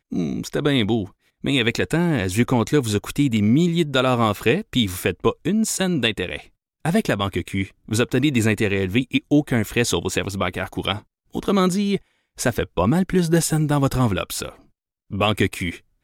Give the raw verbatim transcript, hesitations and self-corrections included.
Hum, c'était bien beau. Mais avec le temps, à ce vieux compte-là vous a coûté des milliers de dollars en frais, puis vous ne faites pas une scène d'intérêt. Avec la Banque Q, vous obtenez des intérêts élevés et aucun frais sur vos services bancaires courants. Autrement dit, ça fait pas mal plus de scènes dans votre enveloppe, ça. Banque Q,